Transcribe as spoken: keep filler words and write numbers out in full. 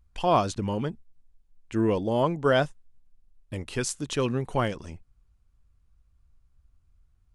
paused a moment, drew a long breath, and kissed the children quietly.